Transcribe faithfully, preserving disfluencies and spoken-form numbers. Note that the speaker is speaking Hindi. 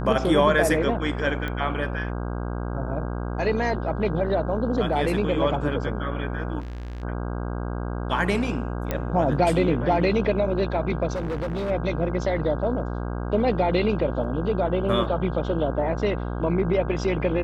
बाकी और ऐसे कोई घर का काम रहता है? अरे मैं अपने घर जाता हूँ तो मुझे गार्डनिंग करना और घर का काम रहता है तो गार्डनिंग हाँ गार्डनिंग गार्डनिंग करना मुझे काफी पसंद है। जब मैं अपने घर के साइड जाता हूँ ना तो मैं गार्डनिंग करता हूँ, मुझे गार्डनिंग में काफी पसंद आता है। ऐसे मम्मी भी अप्रिशिएट कर